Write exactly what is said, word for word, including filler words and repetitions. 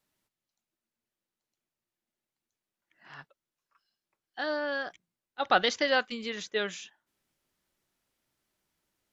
Ah, opa, desde que esteja a atingir os teus.